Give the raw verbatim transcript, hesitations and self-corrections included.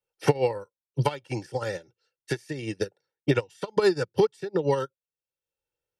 for Vikings land to see that, you know, somebody that puts in the work